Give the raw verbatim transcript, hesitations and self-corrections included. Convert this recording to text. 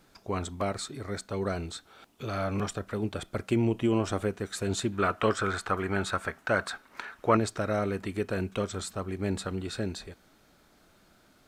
quants bars i restaurants. La nostra pregunta és per quin motiu no s'ha fet extensible a tots els establiments afectats? Quan estarà l'etiqueta en tots els establiments amb llicència?